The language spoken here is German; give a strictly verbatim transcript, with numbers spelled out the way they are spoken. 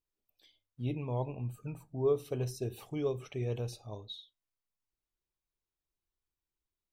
Jeden Morgen um fünf Uhr verlässt der Frühaufsteher das Haus.